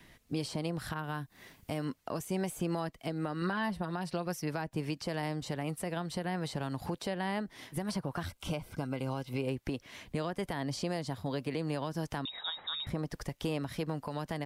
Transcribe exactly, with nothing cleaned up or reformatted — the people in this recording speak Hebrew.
ישנים חרה, הם עושים משימות, הם ממש ממש לא בסביבה הטבעית שלהם, של האינסטגרם שלהם ושל הנוחות שלהם. זה מה שכל כך כיף גם בלראות וי איי פי, לראות את האנשים האלה שאנחנו רגילים לראות אותם הכי מתוקתקים, הכי במקומות